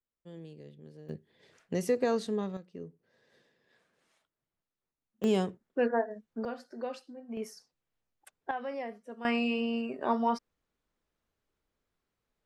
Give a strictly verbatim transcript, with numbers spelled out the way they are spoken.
amigas, mas eh, nem sei o que ela chamava aquilo. Yeah. Pois olha, gosto, gosto muito disso. Amanhã também almoço